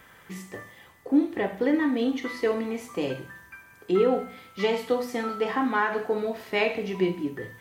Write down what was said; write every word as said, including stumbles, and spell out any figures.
Cumpra plenamente o seu ministério. Eu já estou sendo derramado como oferta de bebida,